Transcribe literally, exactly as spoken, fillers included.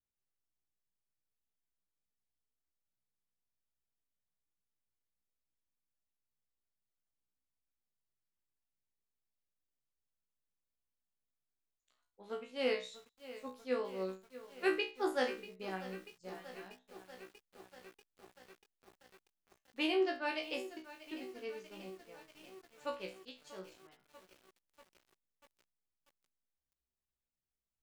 Olabilir. Çok iyi olur. Böyle bit pazarı gibi bir yer mi gideceğin yer? Benim de böyle eski püskü bir televizyona ihtiyacım var. Çok eski, hiç çalışmayan.